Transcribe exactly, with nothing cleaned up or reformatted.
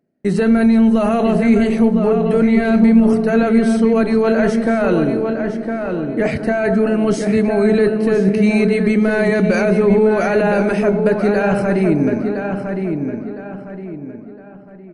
في زمن ظهر فيه حب الدنيا بمختلف الصور والأشكال، يحتاج المسلم إلى التذكير بما يبعثه على محبة الآخرين.